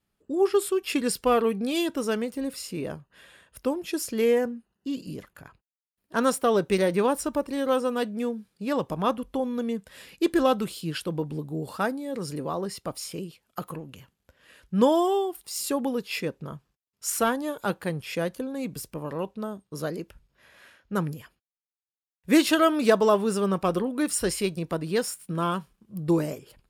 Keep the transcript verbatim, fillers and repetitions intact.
ужасу через пару дней это заметили все, в том числе и Ирка. Она стала переодеваться по три раза на дню, ела помаду тоннами и пила духи, чтобы благоухание разливалось по всей округе. Но все было тщетно. Саня окончательно и бесповоротно залип на мне. Вечером я была вызвана подругой в соседний подъезд на дуэль.